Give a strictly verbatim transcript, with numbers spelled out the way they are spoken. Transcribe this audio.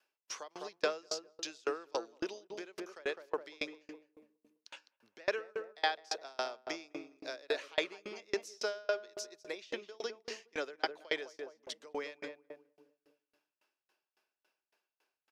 probably does deserve a little bit of credit for being better at uh, being uh, at hiding its, uh, its its nation building. You know, they're not quite as to go in